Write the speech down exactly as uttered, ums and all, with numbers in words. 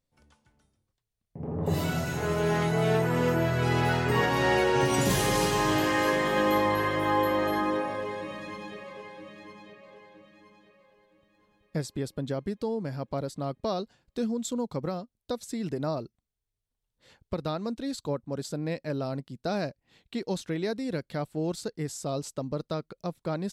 S B S Punjabi ਤੋਂ ਮੈਂ ਹਾਂ ਪਾਰਸ ਨਾਗਪਾਲ ਤੇ ਹੁਣ ਸੁਣੋ ਖਬਰਾਂ ਤਫਸੀਲ ਦੇ ਨਾਲ। ਪ੍ਰਧਾਨ ਮੰਤਰੀ ਸਕੌਟ ਮੋਰਿਸਨ ਨੇ ਐਲਾਨ ਕੀਤਾ ਹੈ ਕਿ ਆਸਟ੍ਰੇਲੀਆ ਦੀ ਰੱਖਿਆ ਫੋਰਸ ਇਸ ਸਾਲ ਸਤੰਬਰ ਤੱਕ ਅਫਗਾਨਿਸਤਾਨ